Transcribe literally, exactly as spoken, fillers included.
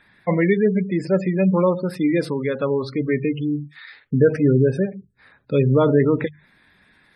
Comedy से फिर तीसरा सीजन थोड़ा उसका सीरियस हो गया था, वो उसके बेटे की डेथ की वजह से। तो इस बार देखो कि